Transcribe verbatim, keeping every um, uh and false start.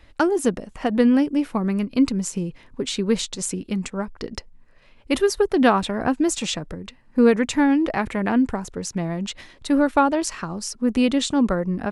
Elizabeth had been lately forming an intimacy which she wished to see interrupted. It was with the daughter of Mister Shepherd, who had returned after an unprosperous marriage to her father's house with the additional burden of